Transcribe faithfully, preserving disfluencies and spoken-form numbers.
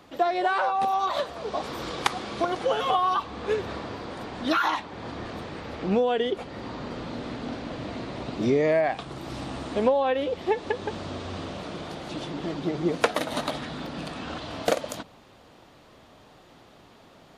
Tangin na! Puyo-puyo! Yeah!もう終わり? Yeah! もう終わり?